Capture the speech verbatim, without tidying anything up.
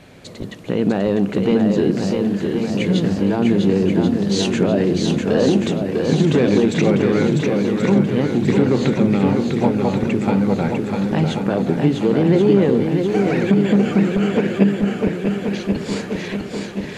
To play my own cadenzas, which have long ago been destroyed, burnt, burnt. You don't destroy your own. If you looked at them now, what, what would you find what I would find? I should probably be very, very old.